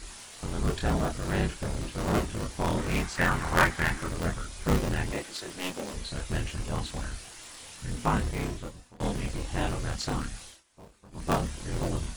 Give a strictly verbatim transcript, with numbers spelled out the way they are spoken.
From the motel at the Ranchville was the road to a full eight-sound right back to the river through the magnificent maples I've mentioned elsewhere. And fine views of the full Maple Head on that side, both from above and below.